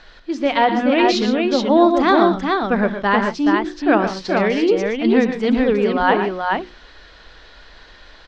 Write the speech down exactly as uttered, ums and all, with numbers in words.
is the admiration of the whole town for her fasting, her austerities, and her exemplary life.